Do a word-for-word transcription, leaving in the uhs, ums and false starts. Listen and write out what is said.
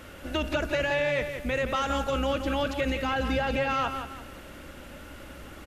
दूध करते रहे, मेरे बालों को नोच नोच के निकाल दिया गया।